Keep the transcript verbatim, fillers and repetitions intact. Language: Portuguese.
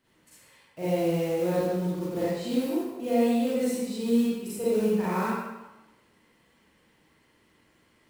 É, eu era do mundo corporativo e aí eu decidi experimentar